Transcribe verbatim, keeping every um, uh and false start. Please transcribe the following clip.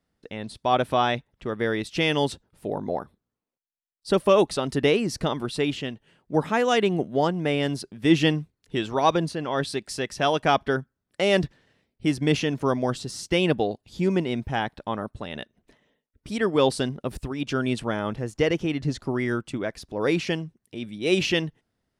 and Spotify, to our various channels for more. So folks, on today's conversation, we're highlighting one man's vision, his Robinson R sixty-six helicopter, and his mission for a more sustainable human impact on our planet. Peter Wilson of Three Journeys Round has dedicated his career to exploration, aviation,